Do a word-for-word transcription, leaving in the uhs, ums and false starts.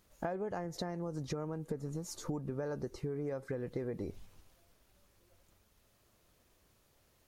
Albert Einstein was a German physicist who developed the theory of relativity.